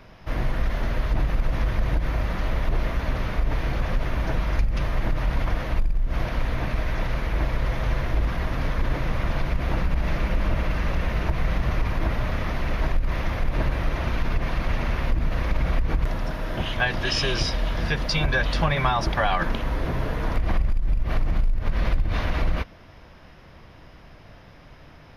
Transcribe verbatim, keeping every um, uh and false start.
Alright, this is fifteen to twenty miles per hour.